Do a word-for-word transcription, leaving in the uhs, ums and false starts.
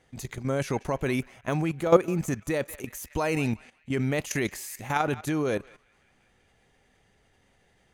into commercial property, and we go into depth explaining your metrics, how to do it,